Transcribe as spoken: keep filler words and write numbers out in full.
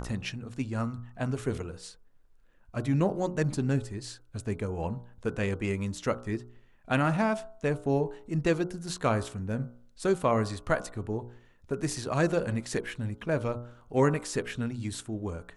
attention of the young and the frivolous. I do not want them to notice, as they go on, that they are being instructed, and I have, therefore, endeavoured to disguise from them, so far as is practicable, that this is either an exceptionally clever or an exceptionally useful work.